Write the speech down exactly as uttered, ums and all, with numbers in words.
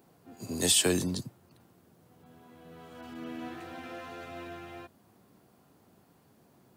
Ne söyledin?